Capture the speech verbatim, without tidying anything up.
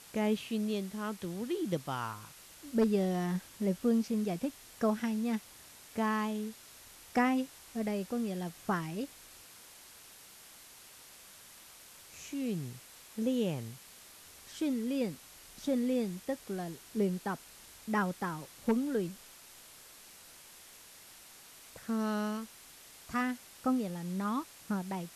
该训练他独立的吧。Bây giờ Lệ Phương xin giải thích câu hai nha. Cái cái ở đây có nghĩa là phải. Xuyên luyện. Xuyên luyện. Xuyên luyện tức là luyện tập, đào tạo, huấn luyện. Tha. Tha có nghĩa là nó, đại